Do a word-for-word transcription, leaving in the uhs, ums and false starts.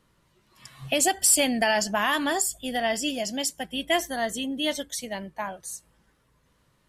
És absent de les Bahames i de les illes més petites de les Índies Occidentals.